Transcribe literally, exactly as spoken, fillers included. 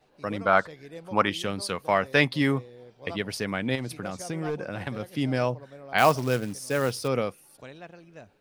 running back from what he's shown so far. Thank you. If you ever say my name, it's pronounced Singrid, and I am a female. I also live in Sarasota,